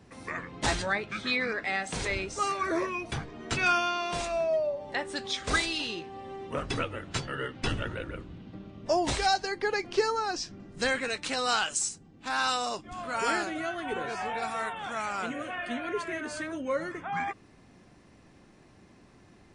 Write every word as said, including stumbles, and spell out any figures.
I'm right here, ass face. No! That's a tree! Oh god, they're gonna kill us! They're gonna kill us! Help! Why are they yelling at us? Can you, can you understand a single word?